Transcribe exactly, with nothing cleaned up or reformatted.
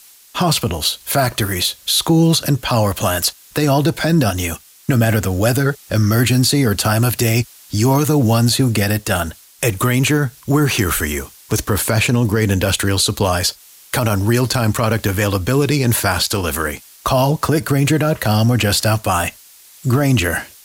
Hospitals, factories, schools, and power plants, they all depend on you. No matter the weather, emergency, or time of day, you're the ones who get it done. At Grainger, we're here for you with professional-grade industrial supplies. Count on real-time product availability and fast delivery. Call, click Grainger dot com, or just stop by. Grainger,